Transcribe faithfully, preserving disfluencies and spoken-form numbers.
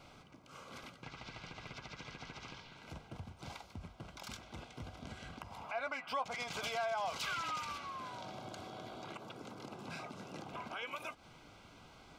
Enemy dropping into the A O. I am under...